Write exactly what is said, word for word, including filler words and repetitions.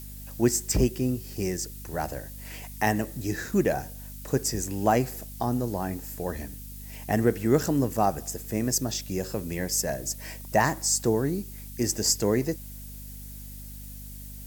was taking his brother. And Yehuda puts his life on the line for him. And Rabbi Yerucham Levavitz, the famous Mashgiach of Mir, says that story is the story that